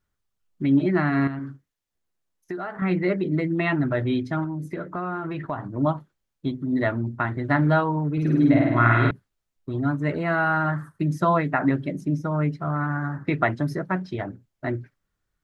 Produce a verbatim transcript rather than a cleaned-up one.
Mình nghĩ là sữa hay dễ bị lên men là bởi vì trong sữa có vi khuẩn đúng không? Thì để một khoảng thời gian lâu vi để ngoài thì nó dễ ờ, sinh sôi, tạo điều kiện sinh sôi cho vi khuẩn trong sữa phát triển. Và